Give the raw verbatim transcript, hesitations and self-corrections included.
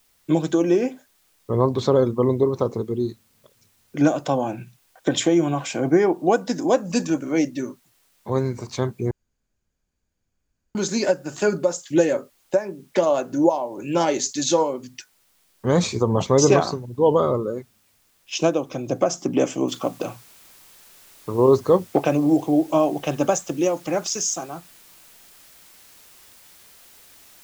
ممكن تقول لي ايه؟ رونالدو سرق البالون دور بتاعت ريبيري. لا طبعا، ما كانش فيه مناقشه. what did what did Ribery do? وين ذا تشامبيون. Champions League at the third best player. Thank God. Wow, nice, deserved. ماشي، طب ما شنايدر نفس ساعة الموضوع بقى ولا ايه؟ شنايدر كان the best player في الورلد كاب ده. في الورلد كاب. وكان وكان the best player في نفس السنة